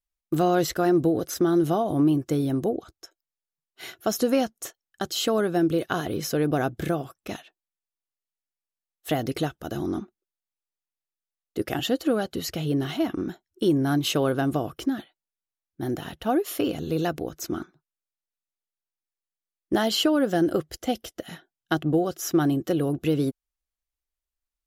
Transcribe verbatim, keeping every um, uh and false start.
Var ska en båtsman vara om inte i en båt? Fast du vet att Tjorven blir arg så det bara brakar. Freddy klappade honom. Du kanske tror att du ska hinna hem innan Tjorven vaknar. Men där tar du fel, lilla båtsman. När Tjorven upptäckte att båtsman inte låg bredvid